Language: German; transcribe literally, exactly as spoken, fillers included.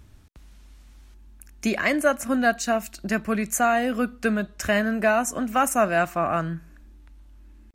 Die Einsatzhundertschaft der Polizei rückte mit Tränengas und Wasserwerfer an.